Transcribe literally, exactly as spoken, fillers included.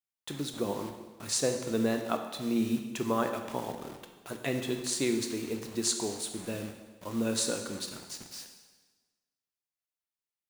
It was gone. I sent for the men up to me to my apartment and entered seriously into discourse with them on their circumstances.